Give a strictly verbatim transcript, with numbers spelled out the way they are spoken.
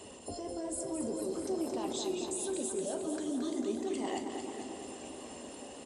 தொலைக்காட்சி சுட சுட உங்கள் மனதை தொட